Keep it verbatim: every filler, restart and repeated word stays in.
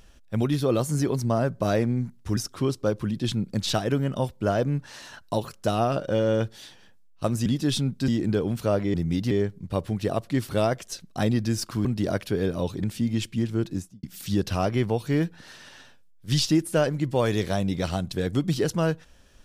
Herr Molitor, lassen Sie uns mal beim Diskurs, bei politischen Entscheidungen auch bleiben. Auch da äh, haben Sie politischen, die in der Umfrage in den Medien ein paar Punkte abgefragt. Eine Diskussion, die aktuell auch in viel gespielt wird, ist die Vier-Tage-Woche. Wie steht's da im Gebäudereinigerhandwerk? Würde mich erstmal